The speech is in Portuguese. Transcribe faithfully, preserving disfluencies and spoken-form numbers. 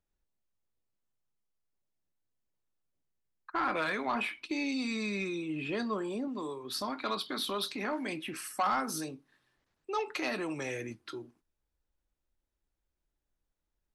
Cara, eu acho que genuíno são aquelas pessoas que realmente fazem, não querem o mérito.